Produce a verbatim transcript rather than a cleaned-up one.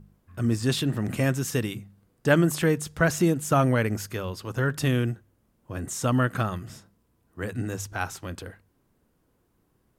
a musician from Kansas City, demonstrates prescient songwriting skills with her tune, When Summer Comes, written this past winter.